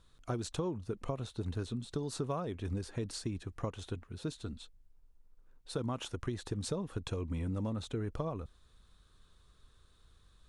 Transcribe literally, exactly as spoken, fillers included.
I was told that Protestantism still survived in this head seat of Protestant resistance. So much the priest himself had told me in the monastery parlour.